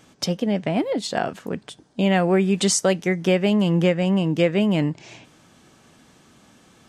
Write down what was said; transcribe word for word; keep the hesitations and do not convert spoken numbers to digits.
taken advantage of, which, you know, where you just like, you're giving and giving and giving and